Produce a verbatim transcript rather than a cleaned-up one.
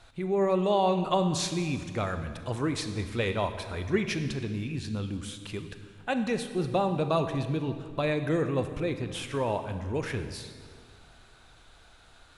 He wore a long, unsleeved garment of recently flayed oxhide, reaching to the knees in a loose kilt, and this was bound about his middle by a girdle of plaited straw and rushes.